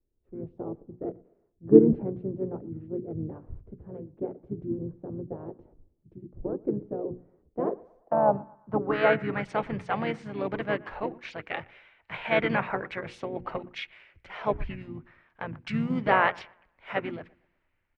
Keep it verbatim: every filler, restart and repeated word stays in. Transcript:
for yourself is that good intentions are not usually enough to kind of get to doing some of that deep work. And so that's um, the way I view myself in some ways as a little bit of a coach, like a, a head and a heart or a soul coach to help you um, do that heavy lift.